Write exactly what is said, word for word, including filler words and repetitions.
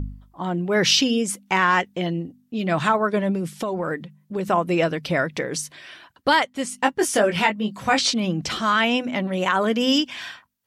on where she's at and, you know, how we're going to move forward with all the other characters. But this episode had me questioning time and reality.